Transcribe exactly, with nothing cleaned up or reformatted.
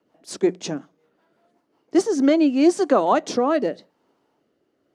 scripture. This is many years ago. I tried it.